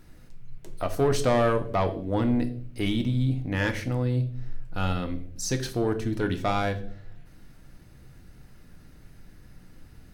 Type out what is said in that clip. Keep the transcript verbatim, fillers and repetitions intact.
a four-star, about one eighty nationally, um, six foot four, two thirty-five.